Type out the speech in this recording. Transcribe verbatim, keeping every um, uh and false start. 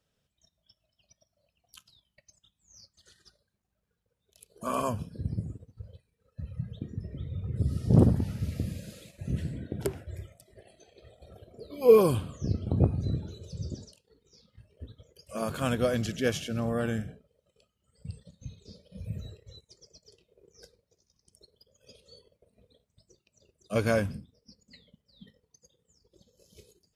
Oh. Oh. I kind of got indigestion already. Okay.